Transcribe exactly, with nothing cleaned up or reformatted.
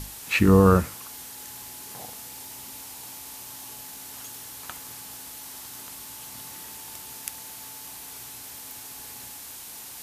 cure